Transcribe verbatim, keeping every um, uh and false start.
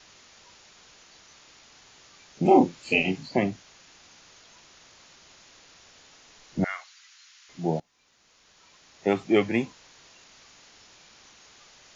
Não, sim, sim. Não, boa. Eu, eu brinco